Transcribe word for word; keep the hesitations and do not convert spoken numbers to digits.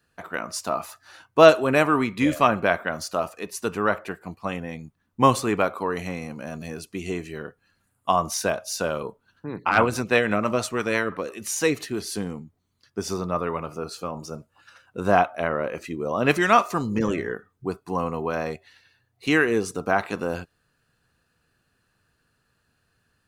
background stuff. But whenever we do yeah. find background stuff, it's the director complaining mostly about Corey Haim and his behavior on set. So hmm. I wasn't there. None of us were there, but it's safe to assume this is another one of those films in that era, if you will. And if you're not familiar with Blown Away, here is the back of the